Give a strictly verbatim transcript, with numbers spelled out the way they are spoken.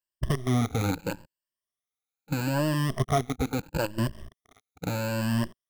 Przeglądające. Nie miałem okazji tego sprawdzić. Um,